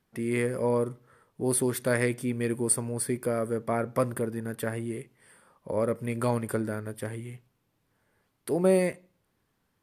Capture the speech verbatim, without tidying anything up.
है और वो सोचता है कि मेरे को समोसे का व्यापार बंद कर देना चाहिए और अपने गांव निकल जाना चाहिए। तो मैं